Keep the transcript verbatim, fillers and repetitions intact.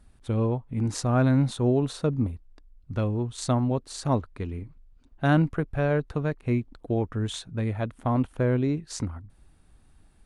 So in silence all submit, though somewhat sulkily, and prepare to vacate quarters they had found fairly snug.